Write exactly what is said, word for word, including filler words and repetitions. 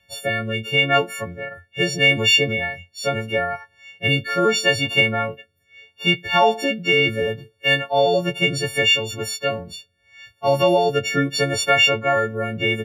A family came out from there. His name was Shimei, son of Gera, and he cursed as he came out. He pelted David and all the king's officials with stones. Although all the troops and the special guard were on David's